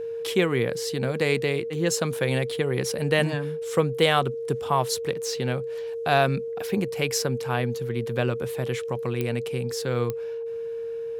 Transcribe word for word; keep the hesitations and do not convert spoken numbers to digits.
curious, you know, they, they hear something and they're curious. And then yeah. from there, the, the path splits, you know. Um, I think it takes some time to really develop a fetish properly and a kink. So